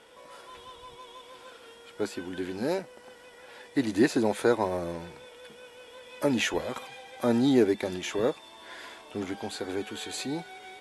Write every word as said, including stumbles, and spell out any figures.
Je sais pas si vous le devinez. Et l'idée, c'est d'en faire un, un nichoir, un nid avec un nichoir. Donc je vais conserver tout ceci.